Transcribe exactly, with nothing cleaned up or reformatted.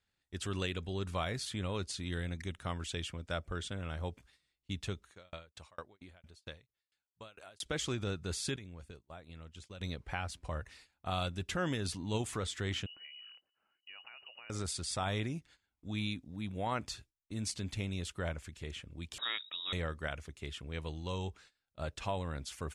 it's relatable advice. You know, it's you're in a good conversation with that person, and I hope he took uh, to heart what you had to say. But especially the the sitting with it, like, you know, just letting it pass part. Uh, the term is low frustration. As a society, we we want instantaneous gratification. We can't delay our gratification. We have a low uh, tolerance for